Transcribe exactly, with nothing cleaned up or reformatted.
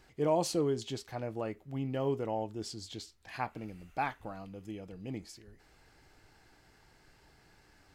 It also is just kind of like, we know that all of this is just happening in the background of the other miniseries.